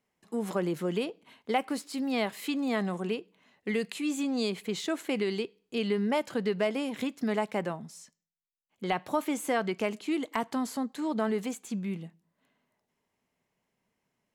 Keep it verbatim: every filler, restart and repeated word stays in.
ouvre les volets, la costumière finit un ourlet, le cuisinier fait chauffer le lait et le maître de ballet rythme la cadence. La professeure de calcul attend son tour dans le vestibule.